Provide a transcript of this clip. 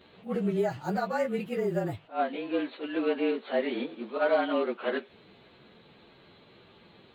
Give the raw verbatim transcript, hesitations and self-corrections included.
கூடும் இல்லையா? அந்த அபாயம் இருக்கிறது தானே? நீங்கள் சொல்லுவது சரி. இவ்வாறான ஒரு கருத்து